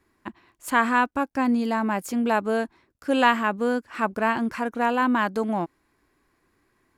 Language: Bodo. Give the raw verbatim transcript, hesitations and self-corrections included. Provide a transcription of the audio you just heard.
साहा पाक्कानि लामाथिंब्लाबो खोलाहाबो हाबग्रा ओंखारग्रा लामा दङ।